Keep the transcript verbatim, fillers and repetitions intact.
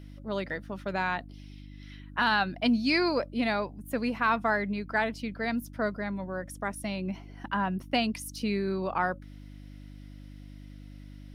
really grateful for that. Um, and you, you know, so we have our new Gratitude Grams program where we're expressing um, thanks to our